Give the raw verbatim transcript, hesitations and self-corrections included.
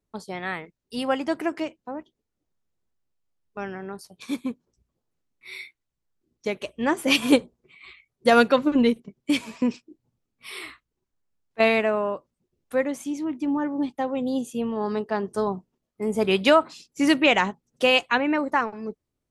emocional. Igualito creo que, a ver, bueno, no sé. Ya que, no sé, ya me confundiste. Pero, pero sí, su último álbum está buenísimo, me encantó. En serio, yo, si supieras que a mí me gustaban